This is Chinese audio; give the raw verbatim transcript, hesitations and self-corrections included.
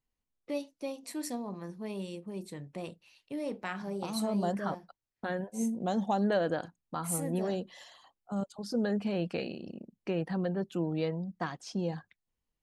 对对，出生我们会会准备，因为拔河也拔河蛮好，算一个，蛮蛮欢乐的拔河，是的，因为呃，同事们可以给给他们的组员打气啊。